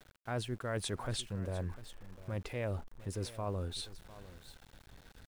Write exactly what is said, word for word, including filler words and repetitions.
As regards your question then, my tale is as follows.